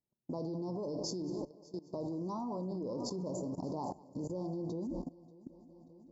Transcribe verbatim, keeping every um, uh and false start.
but you never achieve. But you now only you achieve as an adult. Is there any dream?